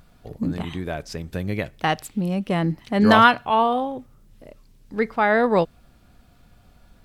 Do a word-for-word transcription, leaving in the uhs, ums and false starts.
And then you do that same thing again. That's me again. And You're not off. all require a roll.